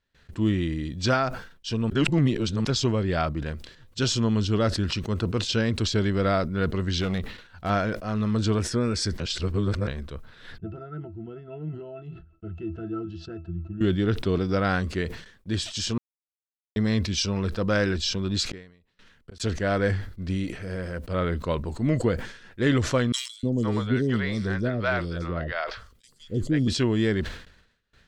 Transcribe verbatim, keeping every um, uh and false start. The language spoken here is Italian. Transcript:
Già sono un tasso variabile, già sono maggiorati del cinquanta per cento, si arriverà nelle previsioni a, a una maggiorazione del settanta per cento. Ne parleremo con Marino Longoni, perché Italia Oggi sette, di cui lui è direttore, darà anche dei, ci sono ci sono le tabelle, ci sono degli schemi per cercare di eh, parare il colpo. Comunque lei lo fa in nome, nome del, del green, green del, del verde della gara. E quindi dicevo ieri